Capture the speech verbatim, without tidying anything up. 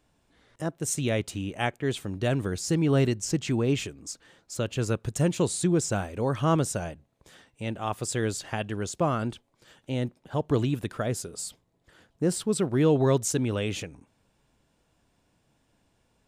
At the C I T, actors from Denver simulated situations, such as a potential suicide or homicide, and officers had to respond and help relieve the crisis. This was a real-world simulation.